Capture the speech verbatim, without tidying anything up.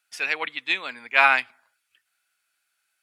He said, hey, what are you doing? And the guy